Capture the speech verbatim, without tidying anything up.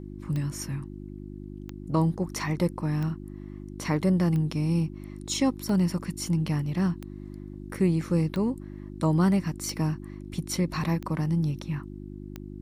보내왔어요. 넌 꼭 잘 될 거야. 잘 된다는 게 취업선에서 그치는 게 아니라 그 이후에도 너만의 가치가 빛을 발할 거라는 얘기야.